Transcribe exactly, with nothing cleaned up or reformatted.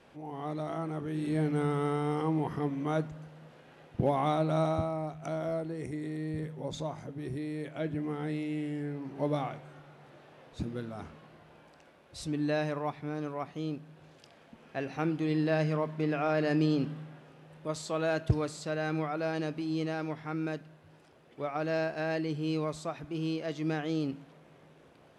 وعلى نبينا محمد وعلى آله وصحبه أجمعين، وبعد. بسم الله. بسم الله الرحمن الرحيم. الحمد لله رب العالمين، والصلاة والسلام على نبينا محمد وعلى آله وصحبه أجمعين.